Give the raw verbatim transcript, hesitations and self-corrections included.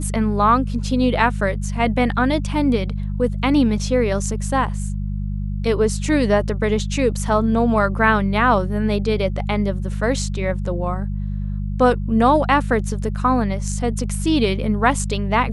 and long continued efforts had been unattended with any material success. It was true that the British troops held no more ground now than they did at the end of the first year of the war, but no efforts of the colonists had succeeded in wresting that